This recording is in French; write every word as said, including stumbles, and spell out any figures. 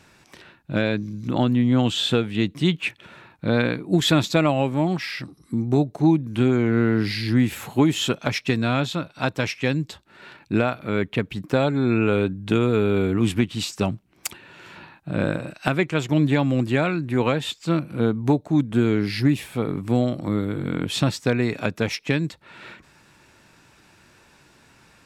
euh, en Union soviétique, euh, où s'installent en revanche beaucoup de juifs russes ashkénazes à Tachkent, la euh, capitale de euh, l'Ouzbékistan. Euh, avec la Seconde Guerre mondiale, du reste, euh, beaucoup de juifs vont euh, s'installer à Tachkent.